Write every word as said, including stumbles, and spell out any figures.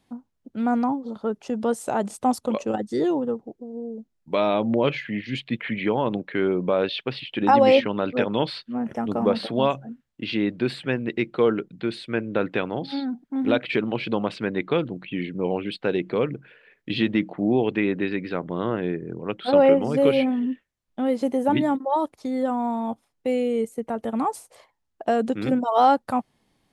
Maintenant, genre, tu bosses à distance comme Bah, tu as dit ou, ou- bah, moi, je suis juste étudiant, hein, donc euh, bah, je sais pas si je te l'ai Ah dit, mais je ouais, suis en ouais, alternance. ouais, t'es Donc encore en bah, alternance. soit Ouais. j'ai deux semaines école, deux semaines d'alternance. Mhm, Là, mhm. actuellement, je suis dans ma semaine école, donc je me rends juste à l'école. J'ai des cours, des, des examens, et voilà, tout Ouais, ouais, simplement. Et quoi, j'ai je... euh, ouais, j'ai des amis Oui. à moi qui ont fait cette alternance euh, depuis le Mhm. Maroc.